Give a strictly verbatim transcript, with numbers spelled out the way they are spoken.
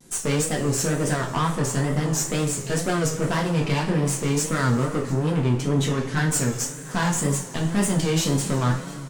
space that will serve as our office and event space, as well as providing a gathering space for our local community to enjoy concerts, classes, and presentations for life.